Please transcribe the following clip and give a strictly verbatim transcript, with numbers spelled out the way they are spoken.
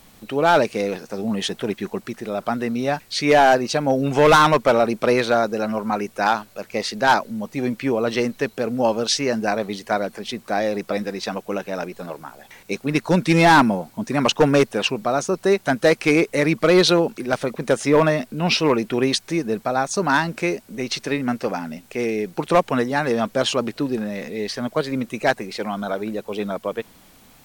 culturale, che è stato uno dei settori più colpiti dalla pandemia, sia diciamo un volano per la ripresa della normalità, perché si dà un motivo in più alla gente per muoversi e andare a visitare altre città e riprendere diciamo quella che è la vita normale. E quindi continuiamo, continuiamo a scommettere sul Palazzo Te, tant'è che è ripreso la frequentazione non solo dei turisti del palazzo ma anche dei cittadini mantovani, che purtroppo negli anni avevano perso l'abitudine e si erano quasi dimenticati che c'era una meraviglia così nella propria